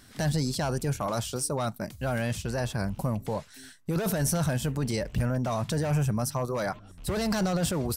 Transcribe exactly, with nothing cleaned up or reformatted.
但是一下子就少了十四万粉，让人实在是很困惑。有的粉丝很是不解，评论道：“这叫是什么操作呀？昨天看到的是五